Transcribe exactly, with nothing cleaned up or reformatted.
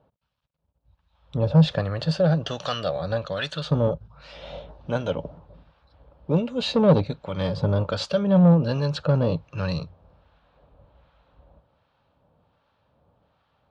いや、確かにめっちゃそれは同感だわ。なんか割とその、なんだろう。運動してないと結構ね、そのなんかスタミナも全然使わないのに、